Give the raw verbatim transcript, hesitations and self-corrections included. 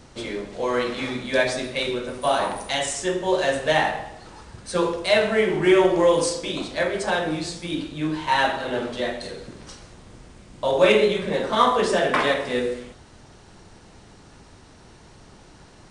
you, or you, you actually paid with a fine. As simple as that. So every real-world speech, every time you speak, you have an objective. A way that you can accomplish that objective